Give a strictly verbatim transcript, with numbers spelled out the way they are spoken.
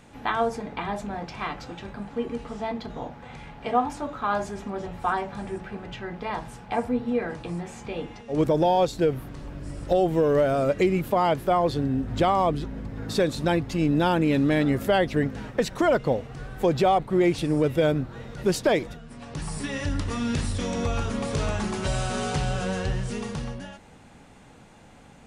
thousand asthma attacks, which are completely preventable. It also causes more than five hundred premature deaths every year in this state. With a loss of over uh, eighty-five thousand jobs since nineteen ninety in manufacturing, it's critical for job creation within the state.